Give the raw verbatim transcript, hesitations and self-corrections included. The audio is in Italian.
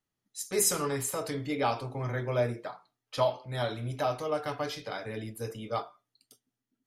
Spesso non è stato impiegato con regolarità, ciò ne ha limitato la capacità realizzativa.